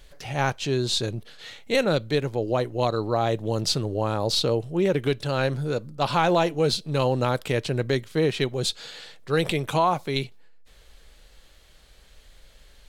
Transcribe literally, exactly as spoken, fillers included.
hatches and, and a bit of a whitewater ride once in a while. So we had a good time. The, the highlight was, no, not catching a big fish. It was drinking coffee